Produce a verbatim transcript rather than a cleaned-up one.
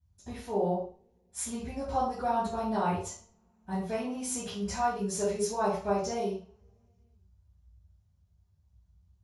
before, sleeping upon the ground by night, and vainly seeking tidings of his wife by day.